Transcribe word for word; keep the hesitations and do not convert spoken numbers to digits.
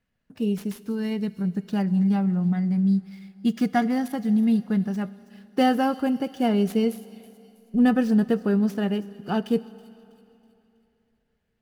que dices tú de, de pronto que alguien le habló mal de mí y que tal vez hasta yo ni me di cuenta. O sea, te has dado cuenta que a veces una persona te puede mostrar eh, a que